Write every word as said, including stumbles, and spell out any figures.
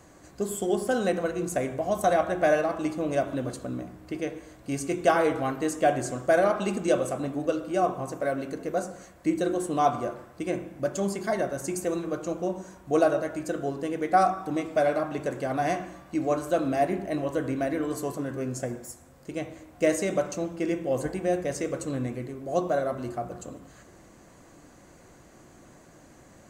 तो social networking site, बहुत सारे आपने पैराग्राफ लिखे होंगे अपने बचपन में, ठीक है, कि इसके क्या एडवांटेज क्या डिसएडवांटेज, पैराग्राफ लिख दिया बस, आपने गूगल किया और वहाँ से पैराग्राफ लिख करके बस टीचर को सुना दिया, ठीक है। बच्चों को सिखाया जाता है, सिक्स सेवन में बच्चों को बोला जाता है, टीचर बोलते हैं कि बेटा तुम्हें एक पैराग्राफ लिख करके आना है कि what is the merit and what is the demerit of the social networking sites, ठीक है, कैसे बच्चों के लिए पॉजिटिव है, कैसे बच्चों ने नेगेटिव, बहुत पैराग्राफ लिखा बच्चों ने।